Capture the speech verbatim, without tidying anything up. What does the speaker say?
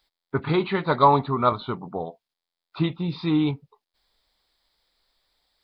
The Patriots are going to another Super Bowl. T T C